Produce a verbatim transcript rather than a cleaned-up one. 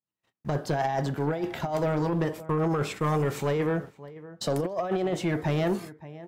but uh, adds great color, a little bit firmer, stronger flavor. So a little onion into your pan.